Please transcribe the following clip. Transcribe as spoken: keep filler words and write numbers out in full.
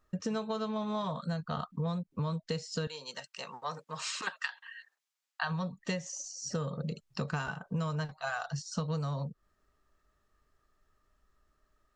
うちの子供も、なんか、モン、モンテッソリーニだっけモン、モン、なんか、あ、モンテッソリとかの、なんか、そこの